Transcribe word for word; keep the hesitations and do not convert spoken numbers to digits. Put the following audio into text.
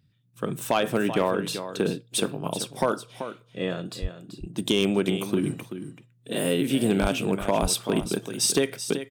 from five hundred yards to several miles apart. And the game would include, uh, if you can imagine lacrosse played with a stick, but